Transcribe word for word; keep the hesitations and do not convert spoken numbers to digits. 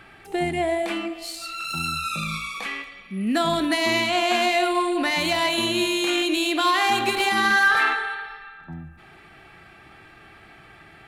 Peres. Non è umeia inima e grea